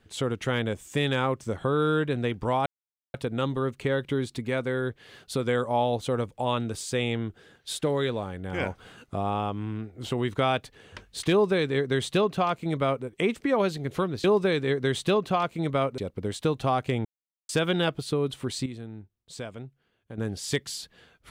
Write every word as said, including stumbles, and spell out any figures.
sort of trying to thin out the herd, and they brought a number of characters together, so they're all sort of on the same storyline now. Yeah. Um, so we've got still they're, they're they're still talking about H B O hasn't confirmed this. Still they're they're they're still talking about yet, but they're still talking seven episodes for season seven, and then six